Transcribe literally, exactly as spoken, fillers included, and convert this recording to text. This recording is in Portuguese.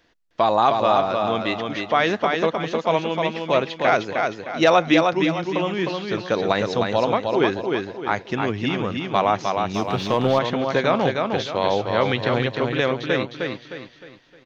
falava, falava no ambiente com os pais, acabou que ela começou a falar no ambiente fora de casa. E ela veio ela veio falando isso, sendo que lá em São Paulo é uma coisa. Aqui no Rio, mano, falar assim, o pessoal não acha muito legal, não. O pessoal realmente arranja problema com isso aí.